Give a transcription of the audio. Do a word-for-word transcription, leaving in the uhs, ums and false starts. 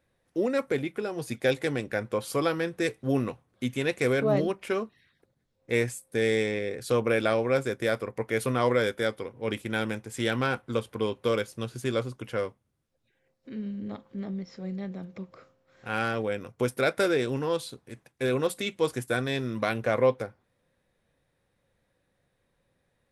Una película musical que me encantó, solamente uno, y tiene que ver ¿Cuál? mucho este, sobre las obras de teatro, porque es una obra de teatro originalmente. Se llama Los Productores. No sé si lo has escuchado. Mm, No, no me suena tampoco. Ah, bueno, pues trata de unos, eh, de unos tipos que están en bancarrota.